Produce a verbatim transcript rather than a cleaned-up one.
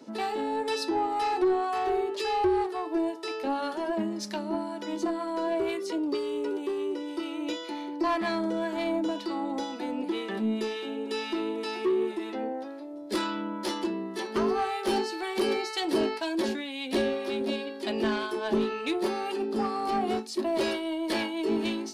There is one I travel with because God resides in me, and I'm at home in Him. I was raised in the country, and I knew a quiet space